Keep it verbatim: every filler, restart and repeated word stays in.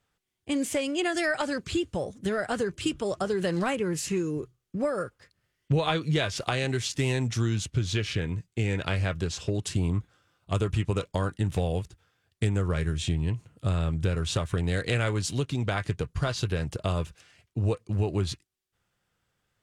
in saying, you know, there are other people. There are other people other than writers who work. Well, I, yes, I understand Drew's position, and I have this whole team, other people that aren't involved in the writers' union um, that are suffering there. And I was looking back at the precedent of what what was